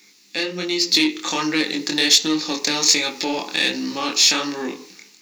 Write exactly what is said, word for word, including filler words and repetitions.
Albany Street, Conrad International Hotel Singapore and Martlesham Road.